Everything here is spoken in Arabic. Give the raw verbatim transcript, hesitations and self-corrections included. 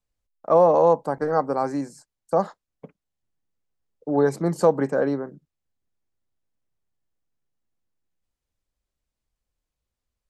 اه اه، بتاع كريم عبد العزيز صح. وياسمين صبري تقريبا.